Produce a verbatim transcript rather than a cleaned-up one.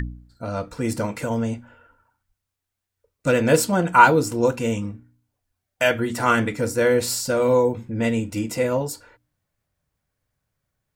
Uh, please don't kill me. But in this one, I was looking every time because there's so many details.